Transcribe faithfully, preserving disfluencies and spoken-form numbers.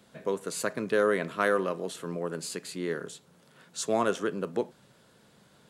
at both the secondary and higher levels for more than six years. Swan has written a book